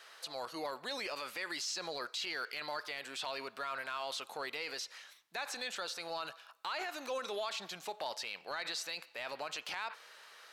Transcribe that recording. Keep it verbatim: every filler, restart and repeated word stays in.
Baltimore, who are really of a very similar tier in Mark Andrews, Hollywood Brown, and now also Corey Davis. That's an interesting one. I have them going to the Washington football team, where I just think they have a bunch of cap.